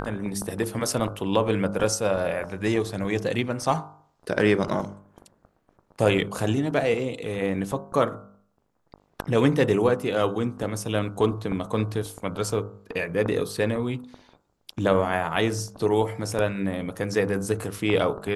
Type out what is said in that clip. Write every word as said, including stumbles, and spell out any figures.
اللي بنستهدفها مثلا طلاب المدرسة إعدادية وثانوية تقريبا، صح؟ تقريبا اه. طيب خلينا بقى إيه إيه، نفكر. لو أنت دلوقتي أو أنت مثلا كنت ما كنت في مدرسة إعدادي أو ثانوي، لو عايز تروح مثلا مكان زي ده تذاكر فيه أو كده